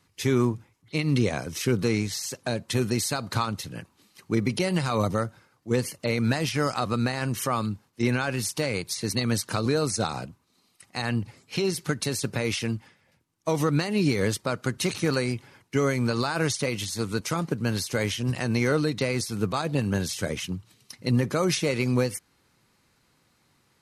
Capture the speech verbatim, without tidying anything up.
to India, through the uh, to the subcontinent. We begin, however, with a measure of a man from the United States. His name is Khalilzad, and his participation over many years, but particularly during the latter stages of the Trump administration and the early days of the Biden administration, in negotiating with